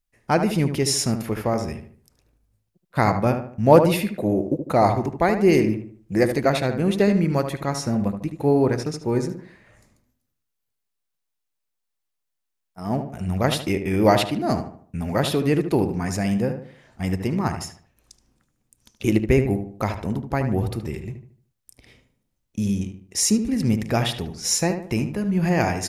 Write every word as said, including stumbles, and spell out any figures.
Adivinha o que esse santo foi fazer? O caba modificou o carro do pai dele. Ele deve ter gastado bem uns dez mil em modificação, banco de couro, essas coisas. Não, não gastei. Eu acho que não. Não gastou o dinheiro todo, mas ainda, ainda tem mais. Ele pegou o cartão do pai morto dele e simplesmente gastou setenta mil reais